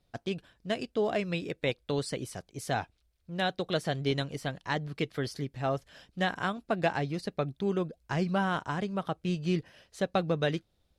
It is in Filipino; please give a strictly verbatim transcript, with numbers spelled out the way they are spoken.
atig na ito ay may epekto sa isa't isa. Natuklasan din ng isang advocate for sleep health na ang pag-aayos sa pagtulog ay maaaring makapigil sa pagbabalik